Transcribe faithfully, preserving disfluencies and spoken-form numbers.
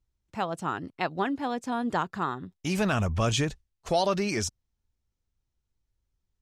Peloton at one peloton dot com. Even on a budget, quality is